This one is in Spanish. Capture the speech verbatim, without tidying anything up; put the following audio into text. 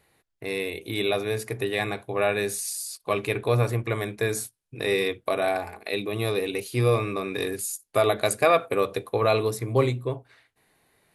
eh, y las veces que te llegan a cobrar es cualquier cosa, simplemente es eh, para el dueño del ejido en donde está la cascada, pero te cobra algo simbólico